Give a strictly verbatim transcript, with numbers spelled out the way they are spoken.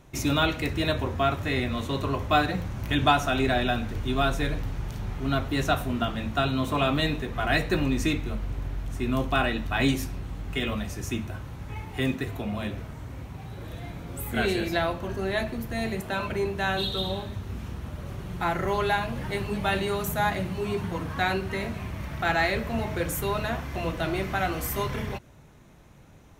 Adicional que tiene por parte de nosotros los padres, él va a salir adelante y va a ser una pieza fundamental no solamente para este municipio, sino para el país que lo necesita, gentes como él. Gracias. Sí, la oportunidad que ustedes le están brindando a Roland es muy valiosa, es muy importante para él como persona, como también para nosotros.